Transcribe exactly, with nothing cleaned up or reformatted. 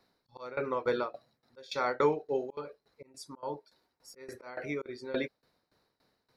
horror novella "The Shadow over Innsmouth" says that he originally